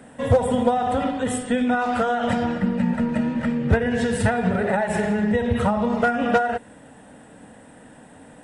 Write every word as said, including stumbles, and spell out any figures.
Postulatum üstüme akı birinci Savr əzimi deb qabıldanlar.